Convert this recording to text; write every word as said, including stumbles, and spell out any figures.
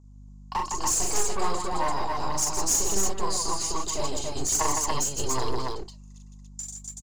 After the Second World War, there was considerable social change in South East England.